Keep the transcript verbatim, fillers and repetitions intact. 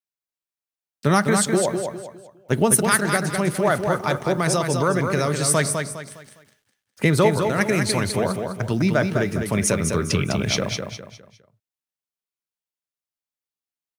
They're not going to score. score. Like once like the Packers got to twenty-four, I poured, I poured myself a bourbon because I was just like, like this game's over. They're not getting to twenty-four. I believe I predicted twenty-seven thirteen on the show.